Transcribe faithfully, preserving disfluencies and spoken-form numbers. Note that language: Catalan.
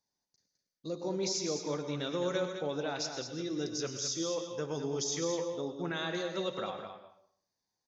La Comissió Coordinadora podrà establir l'exempció d'avaluació d'alguna àrea de la prova.